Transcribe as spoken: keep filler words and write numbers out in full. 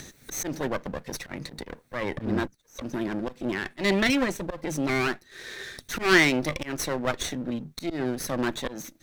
simply what the book is trying to do, right? I mean, that's just something I'm looking at. And in many ways, the book is not trying to answer what should we do so much as